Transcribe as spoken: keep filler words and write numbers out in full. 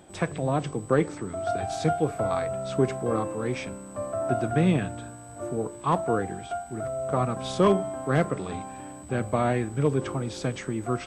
technological breakthroughs that simplified switchboard operation, the demand for operators would have gone up so rapidly that by the middle of the twentieth century, virtually